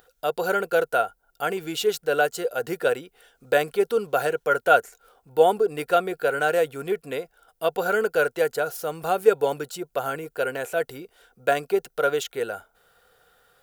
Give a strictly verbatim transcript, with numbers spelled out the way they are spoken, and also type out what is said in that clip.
अपहरणकर्ता आणि विशेष दलाचे अधिकारी बँकेतून बाहेर पडताच बॉम्ब निकामी करणाऱ्या युनिटने अपहरणकर्त्याच्या संभाव्य बॉम्बची पाहणी करण्यासाठी बँकेत प्रवेश केला.